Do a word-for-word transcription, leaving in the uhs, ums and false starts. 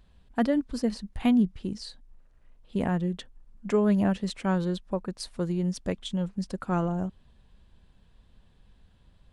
I don't possess a penny piece," he added, drawing out his trousers pockets for the inspection of Mister Carlyle.